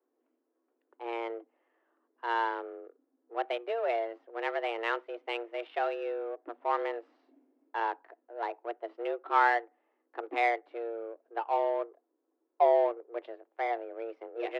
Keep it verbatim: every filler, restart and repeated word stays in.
And um, what they do is, whenever they announce these things, they show you performance, uh, like with this new card compared to the old, old, which is fairly recent. You yeah.